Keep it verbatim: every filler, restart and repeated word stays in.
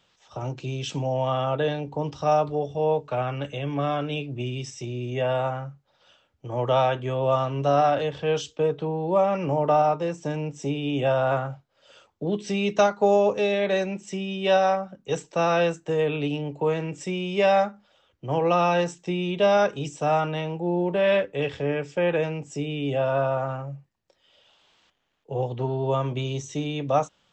Frankismoaren kontra borrokan emanik bizia. Nora joan da errespetua, nora dezentzia. Utzitako erentzia, ez da ez delinkuentzia, nola ez dira izanen gure erreferentzia. Orduan bizi baz